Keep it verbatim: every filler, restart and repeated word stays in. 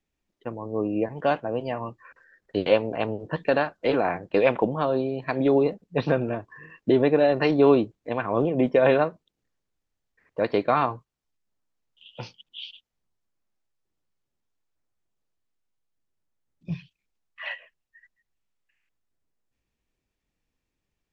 cho mọi người gắn kết lại với nhau hơn. Thì em em thích cái đó, ý là kiểu em cũng hơi ham vui á cho nên là đi mấy cái đó em thấy vui, em hào hứng đi chơi lắm. Chỗ chị có không?